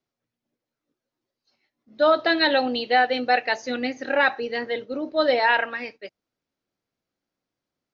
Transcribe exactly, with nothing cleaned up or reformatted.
Dotan a la unidad de embarcaciones rápidas del Grupo de Armas Especiales.